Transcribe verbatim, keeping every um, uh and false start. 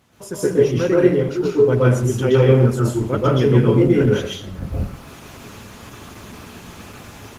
Szmery nie przyszły zwyczajowe na słuchacza, nie do powiedzenia.